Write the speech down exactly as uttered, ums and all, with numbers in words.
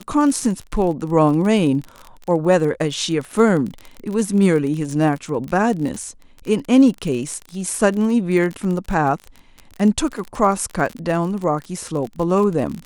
Constance pulled the wrong rein, or whether, as she affirmed, it was merely his natural badness. In any case, he suddenly veered from the path and took a cross cut down the rocky slope below them.